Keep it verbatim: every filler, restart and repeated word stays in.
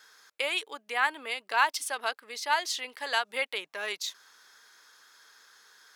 एहि उद्यानमे गाछसभक विशाल शृंखला भेटैत अछि।